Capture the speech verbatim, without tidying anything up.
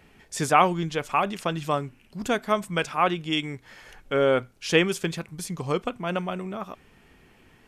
Cesaro gegen Jeff Hardy fand ich war ein guter Kampf. Matt Hardy gegen äh, Sheamus, finde ich, hat ein bisschen geholpert, meiner Meinung nach.